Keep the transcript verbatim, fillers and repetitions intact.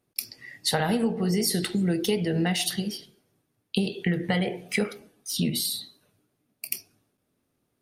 Sur la rive opposée se trouvent le quai de Maastricht et le palais Curtius.